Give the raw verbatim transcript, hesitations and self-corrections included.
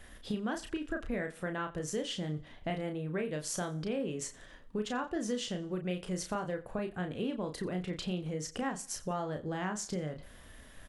He must be prepared for an opposition at any rate of some days, which opposition would make his father quite unable to entertain his guests while it lasted.